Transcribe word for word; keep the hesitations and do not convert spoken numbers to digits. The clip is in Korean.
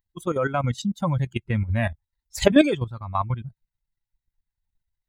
주소 열람을 신청을 했기 때문에 새벽에 조사가 마무리가